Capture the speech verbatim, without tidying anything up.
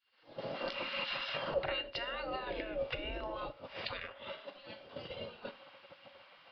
Бродягу любила.